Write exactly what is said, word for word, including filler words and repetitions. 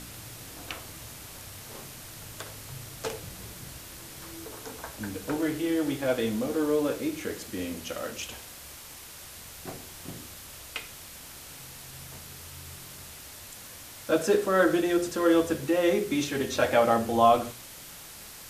And over here we have a Motorola Atrix being charged. That's it for our video tutorial today. Be sure to check out our blog